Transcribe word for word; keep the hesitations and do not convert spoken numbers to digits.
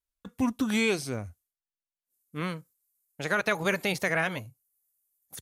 portuguesa. Hum. Mas agora até o governo tem Instagram.